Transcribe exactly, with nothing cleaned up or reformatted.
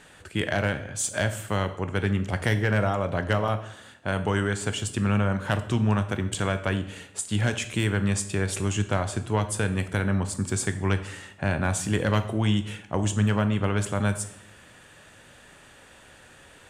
R S F pod vedením také generála Dagala bojuje se v šestimilionovém Chartumu, na kterým přelétají stíhačky. Ve městě je složitá situace, některé nemocnice se kvůli násilí evakuují a už zmiňovaný velvyslanec